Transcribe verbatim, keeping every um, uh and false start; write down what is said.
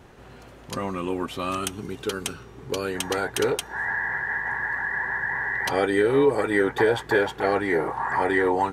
We're on the lower side. Let me turn the volume back up. Audio, audio test, test audio. Audio one.